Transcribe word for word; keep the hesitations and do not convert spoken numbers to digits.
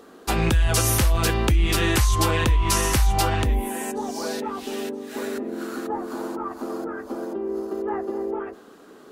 I never thought it'd be this way.